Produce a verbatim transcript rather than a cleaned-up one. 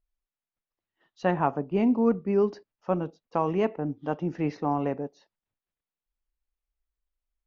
Sy hawwe gjin goed byld fan it tal ljeppen dat yn Fryslân libbet.